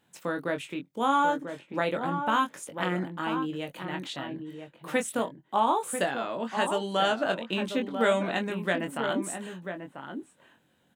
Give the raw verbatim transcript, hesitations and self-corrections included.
for Grub Street Blog, Grub Street Writer Blog, Unboxed, Writer and Unboxed, iMedia Connection. And iMedia Connection. Crystal also Crystal has also a love of ancient Rome and the Renaissance. And the Renaissance.